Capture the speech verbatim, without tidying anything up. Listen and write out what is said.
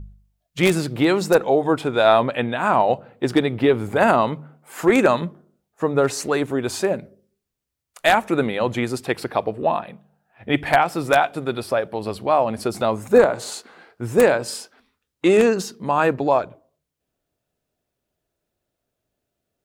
Jesus gives that over to them and now is going to give them freedom from their slavery to sin. After the meal, Jesus takes a cup of wine, and he passes that to the disciples as well, and he says, now this, this is my blood.